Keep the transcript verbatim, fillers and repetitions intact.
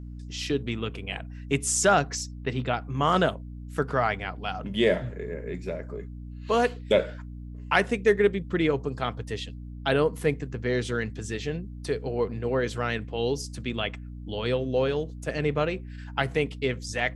should be looking at. It sucks that he got mono, for crying out loud. Yeah, yeah, exactly. But that... I think they're going to be pretty open competition. I don't think that the Bears are in position to, or nor is Ryan Poles, to be like loyal, loyal to anybody. I think if Zach